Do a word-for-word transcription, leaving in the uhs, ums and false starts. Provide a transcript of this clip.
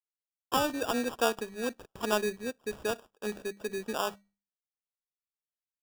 All die angestaute Wut kanalisiert sich jetzt in Flitte diesen Ast.